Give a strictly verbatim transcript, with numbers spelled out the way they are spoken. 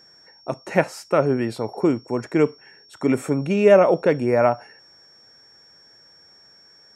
att testa hur vi som sjukvårdsgrupp skulle fungera och agera